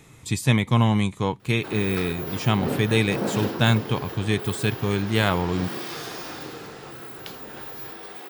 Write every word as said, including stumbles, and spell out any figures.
sistema economico che è diciamo fedele soltanto al cosiddetto cerchio del diavolo.